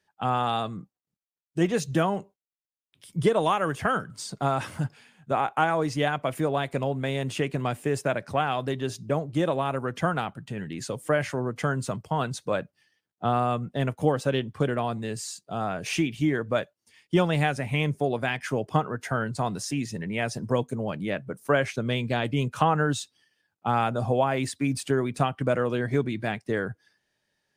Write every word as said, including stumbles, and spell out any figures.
um, they just don't get a lot of returns. Uh, the, I always yap. I feel like an old man shaking my fist at a cloud. They just don't get a lot of return opportunities. So Fresh will return some punts, but, um, and of course I didn't put it on this uh, sheet here, but he only has a handful of actual punt returns on the season, and he hasn't broken one yet. But Fresh, the main guy, Dean Connors, uh, the Hawaii speedster we talked about earlier, he'll be back there